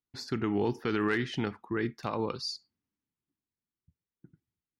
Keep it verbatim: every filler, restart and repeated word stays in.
to the World Federation of Great Towers.